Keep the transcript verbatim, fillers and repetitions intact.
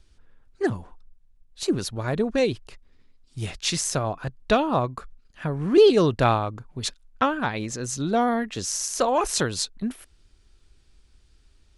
No, she was wide awake, yet she saw a dog, a real dog, with eyes as large as saucers in